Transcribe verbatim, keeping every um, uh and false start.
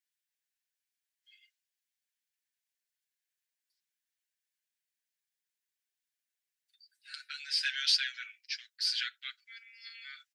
Ben de seviyor sayılırım. Çok sıcak bakmıyorum ama